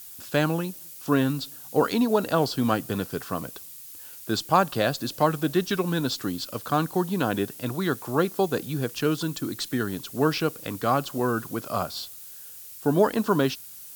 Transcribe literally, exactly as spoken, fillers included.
family, friends, or anyone else who might benefit from it. This podcast is part of the digital ministries of Concord United, and we are grateful that you have chosen to experience worship and God's Word with us. For more information,